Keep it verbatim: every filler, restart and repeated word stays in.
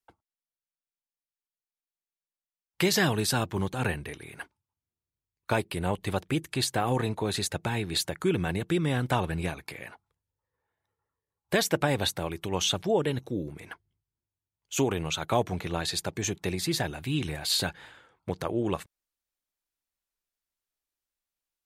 Kesä oli saapunut Arendeliin. Kaikki nauttivat pitkistä aurinkoisista päivistä kylmän ja pimeän talven jälkeen. Tästä päivästä oli tulossa vuoden kuumin. Suurin osa kaupunkilaisista pysytteli sisällä viileässä, mutta Olaf